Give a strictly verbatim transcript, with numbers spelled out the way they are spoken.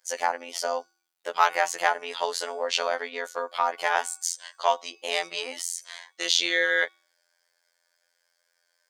Academy. So the Podcast Academy hosts an award show every year for podcasts called the Ambies. This year,